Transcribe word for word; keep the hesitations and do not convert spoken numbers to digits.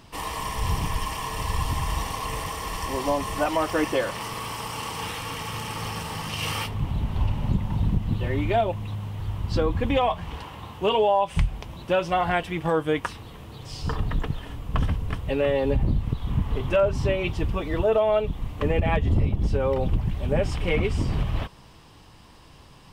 We're going to that mark right there. There you go. So it could be a little off, does not have to be perfect. And then it does say to put your lid on and then agitate. So in this case,